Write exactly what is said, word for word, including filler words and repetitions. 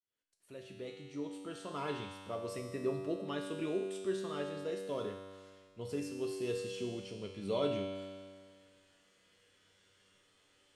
flashback de outros personagens, para você entender um pouco mais sobre outros personagens da história. Não sei se você assistiu o último episódio,